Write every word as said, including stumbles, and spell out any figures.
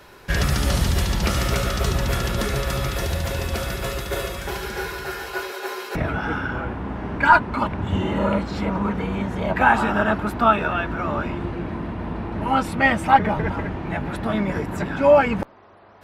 Kako će bude izjeba? Kaže da ne postoji ovaj broj. On sme slagao. Ne postoji milicija. Joj,